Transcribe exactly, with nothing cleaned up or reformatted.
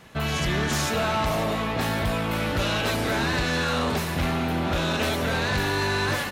Too slow.